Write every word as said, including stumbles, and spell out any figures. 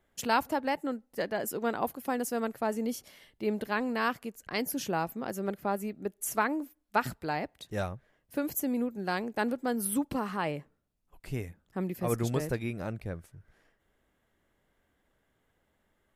Schlaftabletten und da, da ist irgendwann aufgefallen, dass wenn man quasi nicht dem Drang nachgeht, einzuschlafen, also wenn man quasi mit Zwang wach bleibt, ja. fünfzehn Minuten lang, dann wird man super high. Okay. Haben die festgestellt. Aber du musst dagegen ankämpfen.